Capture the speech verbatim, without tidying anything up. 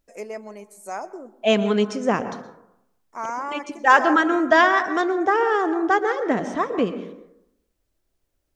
Ele é monetizado? É monetizado. Ah, monetizado, mas não dá, mas não dá, não dá nada, sabe?